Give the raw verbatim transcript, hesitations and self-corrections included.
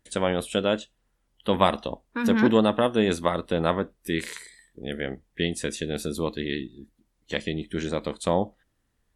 chcę wam ją sprzedać, to warto. Mhm. To pudło naprawdę jest warte nawet tych, nie wiem, pięćset siedemset złotych, jakie niektórzy za to chcą.